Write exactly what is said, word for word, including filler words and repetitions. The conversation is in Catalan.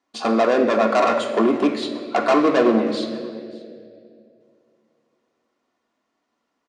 en la venda de càrrecs polítics a canvi de diners.